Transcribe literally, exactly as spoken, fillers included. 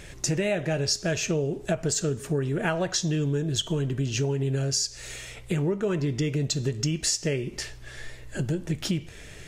Today I've got a special episode for you. Alex Newman is going to be joining us, and we're going to dig into the deep state, the, the key